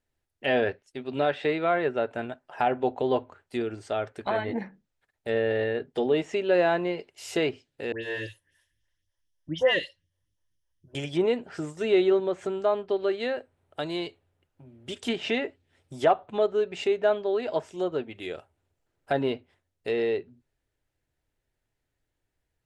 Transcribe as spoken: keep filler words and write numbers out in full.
Evet. E bunlar şey var ya, zaten her bokolog diyoruz artık hani. Aynen. Ee, dolayısıyla yani şey e, bir de bilginin hızlı yayılmasından dolayı hani bir kişi yapmadığı bir şeyden dolayı asılabiliyor. Hani e,